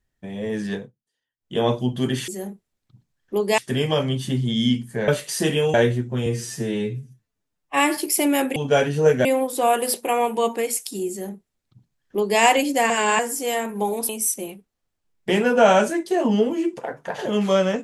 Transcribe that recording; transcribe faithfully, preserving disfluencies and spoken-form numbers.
Indonésia. E é uma cultura ex- Lugar. extremamente rica. Acho que seriam lugares de conhecer, Acho que você me abriu lugares legais. uns olhos para uma boa pesquisa. Lugares da Ásia bons conhecer. Pena da Ásia é que é longe pra caramba, né?